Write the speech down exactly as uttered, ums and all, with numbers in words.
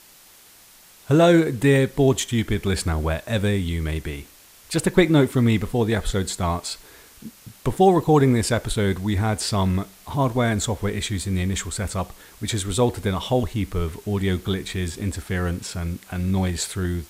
Hello, dear Bored Stupid listener, wherever you may be. Just a quick note from me before the episode starts. Before recording this episode, we had some hardware and software issues in the initial setup, which has resulted in a whole heap of audio glitches, interference, and, and noise through